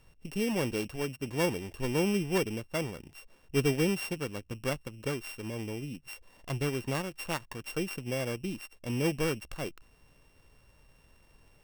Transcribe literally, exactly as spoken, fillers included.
He came one day towards the gloaming to a lonely wood in the fenlands, where the wind shivered like the breath of ghosts among the leaves, and there was not a track or trace of man or beast, and no birds piped.